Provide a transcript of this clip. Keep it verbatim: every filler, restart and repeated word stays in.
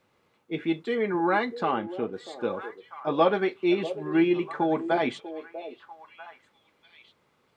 if you're doing ragtime sort of stuff, a lot of it is really chord based.